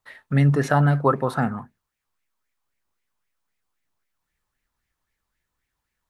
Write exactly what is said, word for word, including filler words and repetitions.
Mente sana, cuerpo sano.